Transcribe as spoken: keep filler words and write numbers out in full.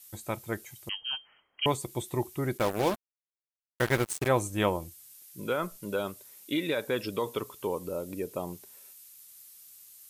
Star Trek, что-то. Просто по структуре того, как этот сериал сделан. Да, да. Или, опять же, Доктор Кто, да, где там